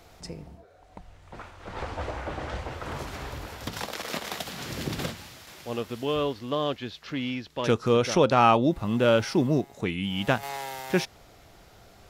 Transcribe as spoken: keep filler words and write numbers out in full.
Sí.这棵硕大无朋的树木毁于一旦，这是